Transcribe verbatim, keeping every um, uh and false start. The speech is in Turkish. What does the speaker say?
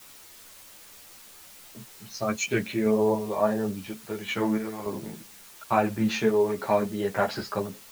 Saç döküyor, aynı vücutları şey oluyor, kalbi şey oluyor, kalbi yetersiz kalıp